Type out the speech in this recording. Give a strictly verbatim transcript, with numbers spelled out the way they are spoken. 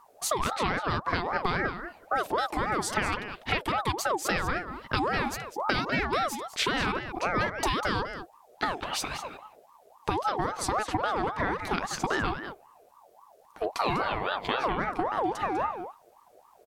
So enjoy our power bar with me co-hosting Happy Gibson Sarah and Nest and Nest Chad Drew Tito Anderson. Thank you all so much for being on the podcast today. We do recommend it.